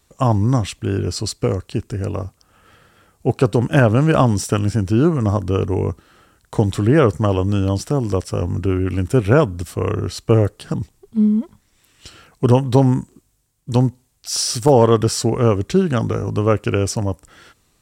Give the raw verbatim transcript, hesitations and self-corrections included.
annars blir det så spökigt det hela. Och att de även vid anställningsintervjuerna hade då kontrollerat med alla nyanställda att så här, men du är väl inte rädd för spöken. Mm. Och de, de, de svarade så övertygande och det verkade som att